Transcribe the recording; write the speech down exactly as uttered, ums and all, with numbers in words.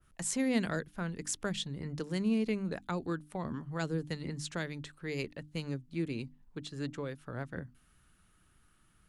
Assyrian art found expression in delineating the outward form rather than in striving to create a thing of beauty, which is a joy forever.